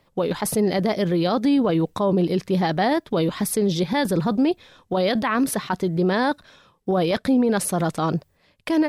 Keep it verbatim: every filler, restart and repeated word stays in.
ويحسن الأداء الرياضي ويقاوم الالتهابات ويحسن الجهاز الهضمي ويدعم صحة الدماغ ويقي من السرطان. كان